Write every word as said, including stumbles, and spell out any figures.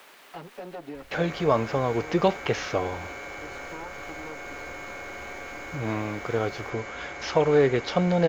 혈기왕성하고 뜨겁겠어. 음, 그래가지고 서로에게 첫눈에